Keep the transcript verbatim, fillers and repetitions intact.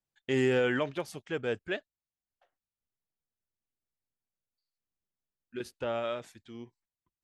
Et euh, l'ambiance au club, elle te plaît? Le staff et tout.